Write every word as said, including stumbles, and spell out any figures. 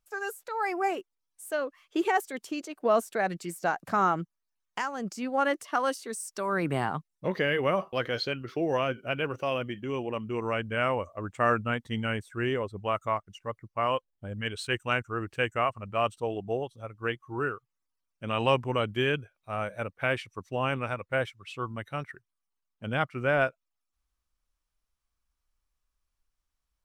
for the story. Wait. So he has strategic wealth strategies dot com. Alan, do you want to tell us your story now? Okay. Well, like I said before, I, I never thought I'd be doing what I'm doing right now. I retired in nineteen ninety-three. I was a Black Hawk instructor pilot. I had made a safe land for every takeoff, and I dodged all the bullets. I had a great career. And I loved what I did. I had a passion for flying, and I had a passion for serving my country. And after that,